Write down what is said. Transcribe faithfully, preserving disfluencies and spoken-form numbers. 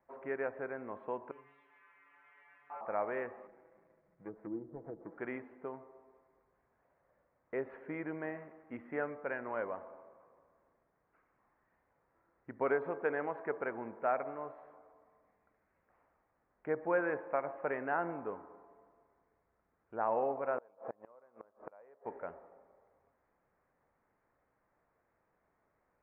quiere hacer en nosotros a través de su Hijo Jesucristo es firme y siempre nueva. Y por eso tenemos que preguntarnos, ¿qué puede estar frenando la obra del Señor en nuestra época?